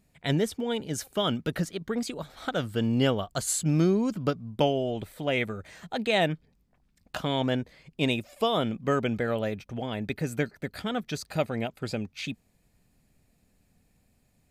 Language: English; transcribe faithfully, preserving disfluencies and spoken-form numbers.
And this wine is fun because it brings you a lot of vanilla, a smooth but bold flavor. Again, common in a fun bourbon barrel-aged wine because they're, they're kind of just covering up for some cheap